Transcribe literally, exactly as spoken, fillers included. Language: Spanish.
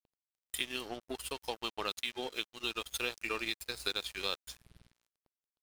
Tiene un busto conmemorativo en uno de los tres glorietes de la ciudad.